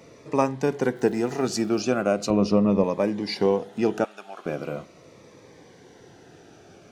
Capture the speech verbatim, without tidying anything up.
La planta tractaria els residus generats a la zona de la Vall d'Uixó i el Camp de Morvedre.